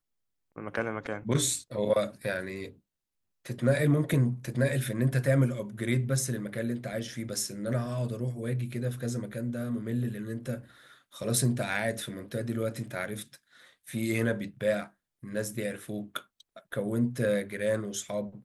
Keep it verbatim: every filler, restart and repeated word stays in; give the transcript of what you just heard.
من مكان لمكان. بص هو يعني تتنقل، ممكن تتنقل في ان انت تعمل ابجريد بس للمكان اللي انت عايش فيه، بس ان انا هقعد اروح واجي كده في كذا مكان ده ممل، لان انت خلاص انت قاعد في المنطقة دي دلوقتي، انت عرفت في ايه هنا بيتباع، الناس دي عرفوك، كونت جيران واصحاب.